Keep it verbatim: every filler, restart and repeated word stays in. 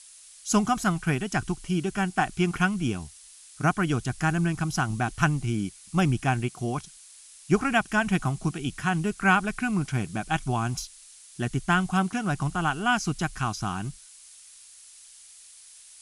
ส่งคำสั่งเทรดได้จากทุกที่ด้วยการแตะเพียงครั้งเดียวรับประโยชน์จากการดำเนินคำสั่งแบบทันทีไม่มีการรีโค้ดยกระดับการเทรดของคุณไปอีกขั้นด้วยกราฟและเครื่องมือเทรดแบบ Advanced และติดตามความเคลื่อนไหวของตลาดล่าสุดจากข่าวสาร